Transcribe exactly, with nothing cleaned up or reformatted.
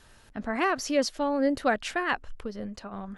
And perhaps he has fallen into a trap, put in Tom.